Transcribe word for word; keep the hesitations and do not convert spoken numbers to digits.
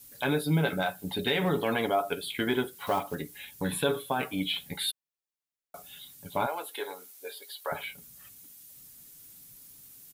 And this is Minute Math, and today we're learning about the distributive property. We simplify each expression. If I was given this expression,